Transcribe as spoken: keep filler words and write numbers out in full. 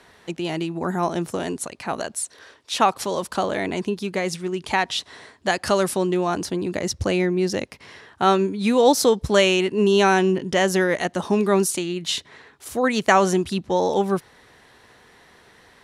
like the Andy Warhol influence, like how that's chock full of color. And I think you guys really catch that colorful nuance when you guys play your music. Um, you also played Neon Desert at the Homegrown stage, forty thousand people, over